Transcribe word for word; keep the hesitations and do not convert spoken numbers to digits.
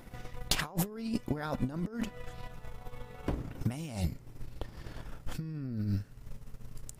Cavalry were outnumbered? Man. Hmm.